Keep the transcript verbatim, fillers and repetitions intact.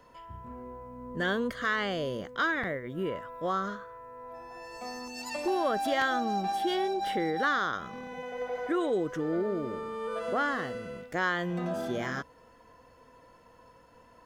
能开二月花。过江千尺浪，入竹万竿斜。